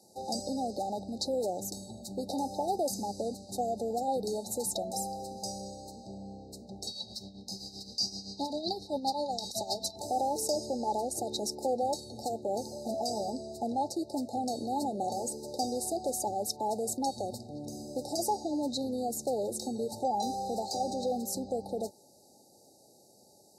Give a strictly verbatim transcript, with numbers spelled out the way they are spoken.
and inorganic materials. We can apply this method for a variety of systems. Not only for metal oxides, but also for metals such as cobalt, copper, and iron, or multi-component nanometals can be synthesized by this method. Because a homogeneous phase can be formed with a hydrogen supercritical